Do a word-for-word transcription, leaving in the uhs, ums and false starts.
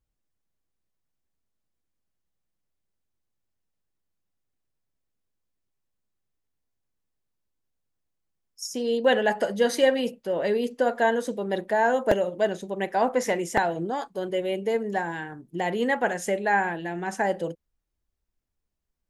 Sí, bueno, las to- yo sí he visto, he visto acá en los supermercados, pero bueno, supermercados especializados, ¿no? Donde venden la, la harina para hacer la, la masa de tortilla.